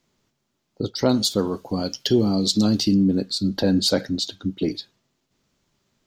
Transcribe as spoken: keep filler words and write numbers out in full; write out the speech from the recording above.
The transfer required two hours nineteen minutes and ten seconds to complete.